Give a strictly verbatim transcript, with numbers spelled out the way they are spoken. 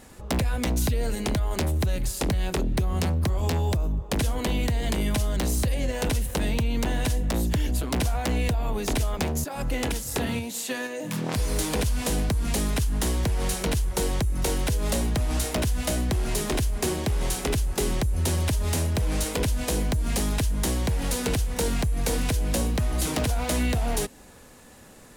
Got me chilling on the flex, never gonna grow up. Don't need anyone to say that we famous. Somebody always gonna be talking the same shit.